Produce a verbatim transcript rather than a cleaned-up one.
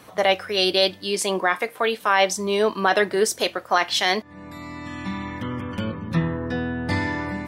that I created using Graphic forty-five's new Mother Goose paper collection.